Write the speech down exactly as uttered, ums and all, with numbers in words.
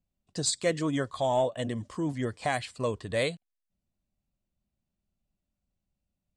to schedule your call and improve your cash flow today.